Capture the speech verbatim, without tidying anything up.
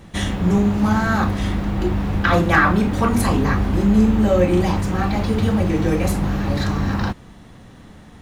นุ่มมากไอ้น้ำนี่พ่นใส่หลังนิ่มๆเลยรีแลกซ์มากถ้าเที่ยวๆมาเยอะๆเนี่ยสบายค่ะ